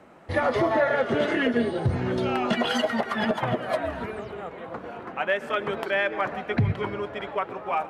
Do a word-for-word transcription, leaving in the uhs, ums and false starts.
Adesso al mio tre, partite con due minuti di quattro quarti.